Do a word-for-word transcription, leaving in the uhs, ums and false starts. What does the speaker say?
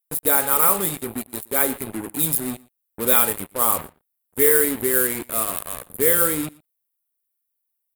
this guy, not only you can beat this guy, you can do it easily without any problem. Very, very, uh, uh, very